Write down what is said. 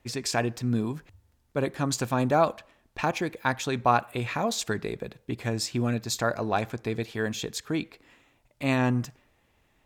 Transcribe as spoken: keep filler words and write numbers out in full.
He's excited to move, but it comes to find out Patrick actually bought a house for David because he wanted to start a life with David here in Schitt's Creek. And